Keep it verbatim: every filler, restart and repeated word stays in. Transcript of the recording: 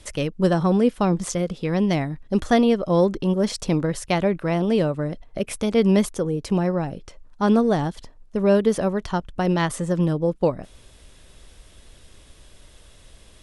landscape with a homely farmstead here and there, and plenty of old English timber scattered grandly over it, extended mistily to my right. On the left, the road is overtopped by masses of noble forest.